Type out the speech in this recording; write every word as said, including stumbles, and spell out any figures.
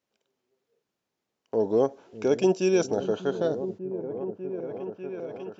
ого как интересно ха ха ха